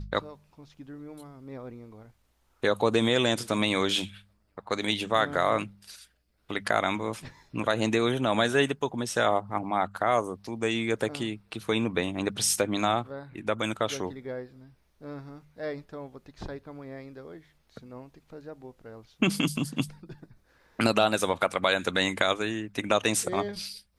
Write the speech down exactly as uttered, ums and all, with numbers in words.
Eu, Só consegui dormir uma meia horinha agora. eu acordei meio lento também hoje. Acordei meio devagar. Aham. Falei, caramba, não vai render hoje não. Mas aí depois eu comecei a arrumar a casa, tudo aí até Ah, que, que foi indo bem. Ainda preciso terminar vai. e dar banho no Deu cachorro. aquele gás, né? Aham. É, então eu vou ter que sair com a mulher ainda hoje. Senão tem que fazer a boa pra ela, senão. Não dá, né? Só pra ficar trabalhando também em casa e tem que dar atenção. É,